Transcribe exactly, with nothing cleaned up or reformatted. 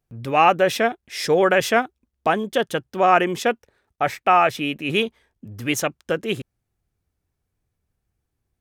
द्वादश षोडश पञ्चचत्वारिंशत् अष्टाशीतिः द्विसप्ततिः